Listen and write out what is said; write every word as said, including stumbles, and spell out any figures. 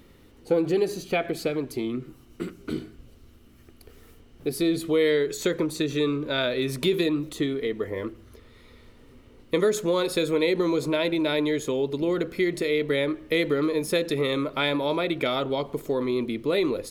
So in Genesis chapter seventeen, this is where circumcision uh, is given to Abraham. In verse one, it says, when Abram was ninety-nine years old, the Lord appeared to Abram, Abram and said to him, I am Almighty God, walk before me and be blameless.